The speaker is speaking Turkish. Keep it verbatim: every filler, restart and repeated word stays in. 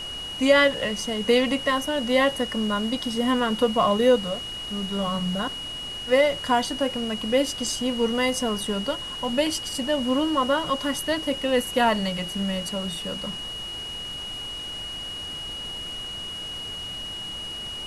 Diğer e, şey devirdikten sonra diğer takımdan bir kişi hemen topu alıyordu durduğu anda ve karşı takımdaki beş kişiyi vurmaya çalışıyordu. O beş kişi de vurulmadan o taşları tekrar eski haline getirmeye çalışıyordu.